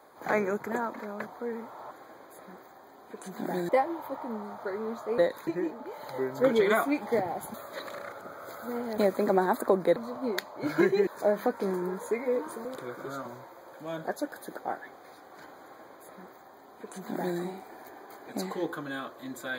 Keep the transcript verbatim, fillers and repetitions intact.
Why are you looking out, bro? I recorded it. Damn, fucking burn your steak. Burn your sweet grass. Man. Yeah, I think I'm gonna have to go get it. Or a fucking cigarette. Come on. That's a cigar. Really? It's yeah. cool coming out inside.